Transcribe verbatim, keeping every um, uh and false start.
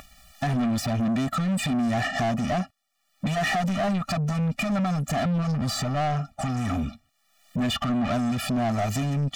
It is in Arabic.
أهلا وسهلا بكم في مياه هادئة. مياه هادئة يقدم كلمة للتأمل والصلاة كل يوم. نشكر مؤلفنا العظيم